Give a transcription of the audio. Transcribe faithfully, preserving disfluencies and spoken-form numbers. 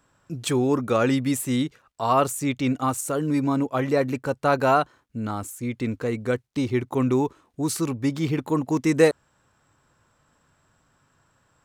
ಜೋರ್ ಗಾಳಿ ಬೀಸಿ ಆರ್ ಸೀಟಿನ್ ಆ ಸಣ್ ವಿಮಾನ ಅಳ್ಯಾಡ್ಲಿಕತ್ತಾಗ ನಾ ಸೀಟಿನ್ ಕೈ ಗಟ್ಟಿ ಹಿಡ್ಕೊಂಡು ಉಸರ್ ಬಿಗಿ ಹಿಡ್ಕೊಂಡ್ ಕೂತಿದ್ದೆ.